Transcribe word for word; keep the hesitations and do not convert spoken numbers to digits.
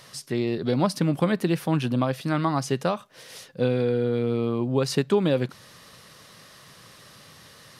C'était, ben moi, c'était mon premier téléphone. J'ai démarré finalement assez tard, euh, ou assez tôt, mais avec...